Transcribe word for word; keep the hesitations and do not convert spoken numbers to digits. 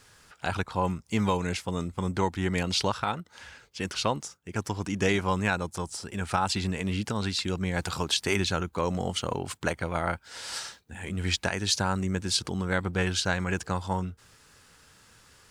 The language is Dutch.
eigenlijk gewoon inwoners van een, van een dorp hiermee aan de slag gaan. Dat is interessant. Ik had toch het idee van ja, dat, dat innovaties in de energietransitie wat meer uit de grote steden zouden komen of zo. Of plekken waar nou, universiteiten staan die met dit soort onderwerpen bezig zijn. Maar dit kan gewoon